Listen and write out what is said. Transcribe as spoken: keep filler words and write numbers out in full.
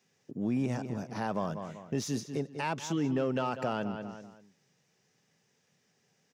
we ha have on. This is an absolutely no knock on